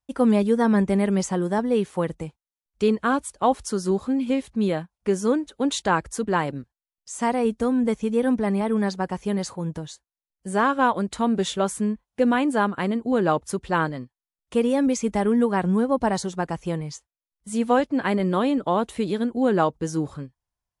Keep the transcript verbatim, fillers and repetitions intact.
médico me ayuda a mantenerme saludable y fuerte. Den Arzt aufzusuchen hilft mir, gesund und stark zu bleiben. Sarah y Tom decidieron planear unas vacaciones juntos. Sarah und Tom beschlossen, gemeinsam einen Urlaub zu planen. Querían visitar un lugar nuevo para sus vacaciones. Sie wollten einen neuen Ort für ihren Urlaub besuchen.